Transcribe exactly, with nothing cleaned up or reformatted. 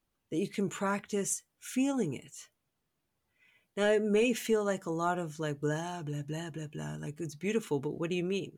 that you can practice feeling it. Now, it may feel like a lot of like blah, blah, blah, blah, blah, like it's beautiful, but what do you mean?